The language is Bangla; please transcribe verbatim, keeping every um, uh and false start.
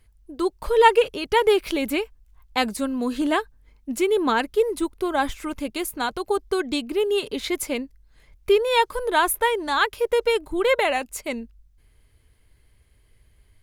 দুঃখ লাগে এটা দেখলে যে একজন মহিলা, যিনি মার্কিন যুক্তরাষ্ট্র থেকে স্নাতকোত্তর ডিগ্রি নিয়ে এসেছেন, তিনি এখন রাস্তায় না খেতে পেয়ে ঘুরে বেড়াচ্ছেন।